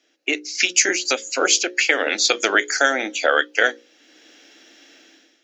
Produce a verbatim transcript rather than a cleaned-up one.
It features the first appearance of the recurring character